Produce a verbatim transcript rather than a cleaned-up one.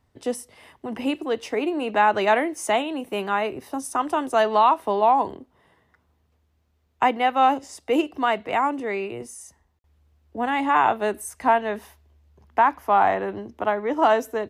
just when people are treating me badly, I don't say anything. I sometimes I laugh along. I never speak my boundaries. When I have, it's kind of backfired, and but I realize that